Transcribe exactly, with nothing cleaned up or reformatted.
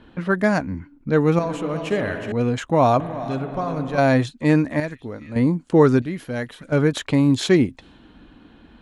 had forgotten there was also a chair with a squab that apologized inadequately for the defects of its cane seat.